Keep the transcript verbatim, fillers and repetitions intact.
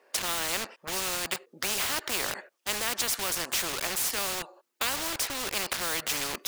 time would be happier. And that just wasn't true. And so I want to encourage you